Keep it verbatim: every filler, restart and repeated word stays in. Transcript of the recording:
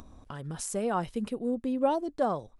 I must say I think it will be rather dull.